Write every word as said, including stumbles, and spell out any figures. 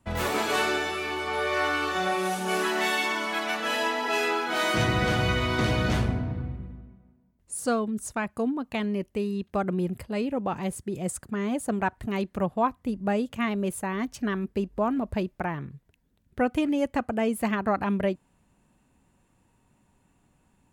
សូមស្វាគមន៍មកកាន់នេតិព័ត៌មានខ្លីរបស់ เอส บี เอส ខ្មែរសម្រាប់ថ្ងៃប្រហ័សទីបីខែមេសាឆ្នាំពីរពាន់ម្ភៃប្រាំប្រធានាធិបតីសហរដ្ឋអាមេរិក